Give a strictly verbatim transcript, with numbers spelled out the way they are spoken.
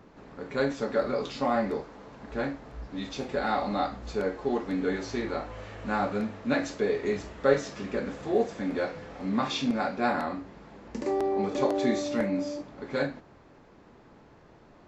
Okay, so I've got a little triangle. Okay, you check it out on that uh, chord window, you'll see that. Now the next bit is basically getting the fourth finger and mashing that down on the top two strings. Okay.